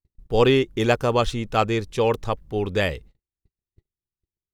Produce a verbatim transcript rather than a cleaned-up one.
পরে এলাকাবাসী তাদের চড়থাপ্পড় দেয়